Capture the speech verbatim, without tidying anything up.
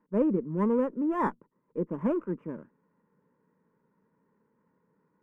They didn't want to let me up. It's a handkercher.